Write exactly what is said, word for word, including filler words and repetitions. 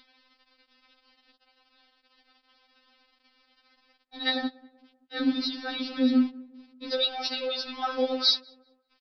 É, é muito simpático mesmo. E também gostei mesmo do almoço.